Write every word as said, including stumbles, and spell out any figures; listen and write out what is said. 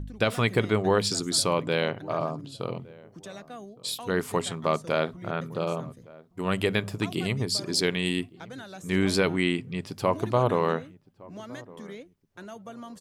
definitely could have been worse, as we saw there. Um, so just very fortunate about that. And um, you want to get into the game? Is is there any news that we need to talk about, or?